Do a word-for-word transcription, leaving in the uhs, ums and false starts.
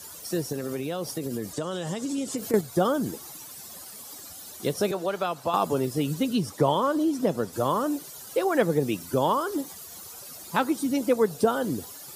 and everybody else thinking they're done. And how can you think they're done? It's like, a, what about Bob when he said, you think he's gone? He's never gone. They were never going to be gone. How could you think they were done?